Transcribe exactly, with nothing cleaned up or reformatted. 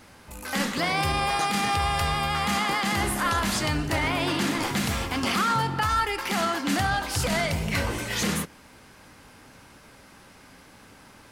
A glass of champagne, and how about a cold milkshake?